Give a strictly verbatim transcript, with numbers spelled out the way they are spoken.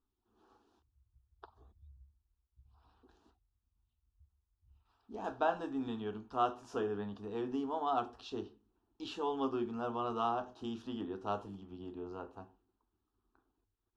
Ya ben de dinleniyorum. Tatil sayılır benimki de. Evdeyim ama artık şey, iş olmadığı günler bana daha keyifli geliyor. Tatil gibi geliyor zaten.